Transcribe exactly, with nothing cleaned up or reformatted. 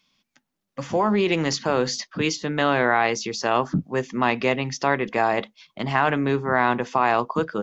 Before reading this post, please familiarize yourself with my Getting Started guide and how to move around a file quickly.